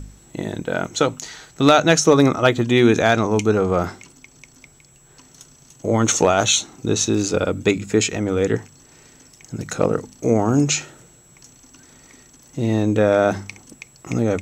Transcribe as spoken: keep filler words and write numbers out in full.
And uh, so the la next little thing I'd like to do is add a little bit of a orange flash. This is a Bait Fish emulator in the color orange. And uh, I think I